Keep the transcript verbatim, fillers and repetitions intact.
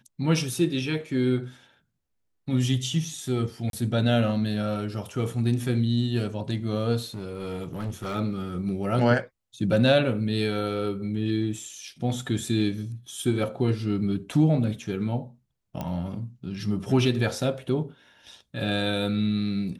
Moi, je sais déjà que mon objectif, c'est bon, c'est banal, hein, mais euh, genre, tu vas fonder une famille, avoir des gosses, euh, avoir une femme, euh, bon, voilà, quoi. Ouais, C'est banal, mais, euh, mais je pense que c'est ce vers quoi je me tourne actuellement. Enfin, je me projette vers ça plutôt. Euh,